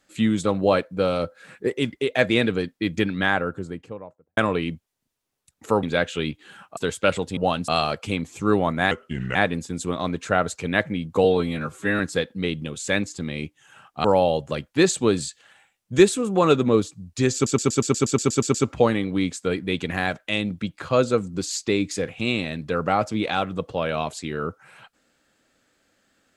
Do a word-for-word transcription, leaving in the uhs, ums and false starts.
confused on what the it, it, at the end of it, it didn't matter because they killed off the penalty. For actually, uh, their special team once uh, came through on that, that instance on the Travis Konechny goalie interference that made no sense to me. Uh, overall, like this was this was one of the most disappointing weeks that they can have, and because of the stakes at hand, they're about to be out of the playoffs here.